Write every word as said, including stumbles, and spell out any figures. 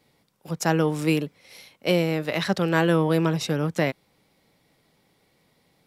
רוצה להוביל, ואיך את עונה להורים על השאלות האלה?